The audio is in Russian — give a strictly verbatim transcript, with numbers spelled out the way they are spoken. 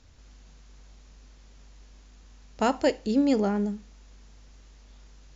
папа и милана